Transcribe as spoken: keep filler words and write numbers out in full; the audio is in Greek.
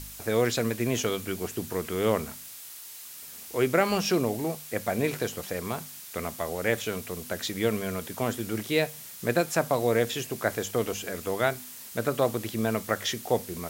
θεώρησαν με την είσοδο του εικοστού πρώτου αιώνα. Ο Ιμπράμ Οσούνογλου επανήλθε στο θέμα των απαγορεύσεων των ταξιδιών μειονοτικών στην Τουρκία μετά τις απαγορεύσεις του καθεστώτος Ερντογάν μετά το αποτυχημένο πραξικόπημα